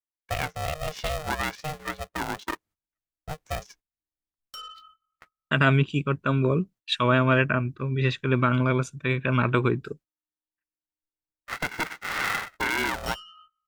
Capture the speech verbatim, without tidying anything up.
আর আমি কি করতাম বল, সবাই আমারে টানতো, বিশেষ করে বাংলা ক্লাসে থেকে একটা নাটক হইতো।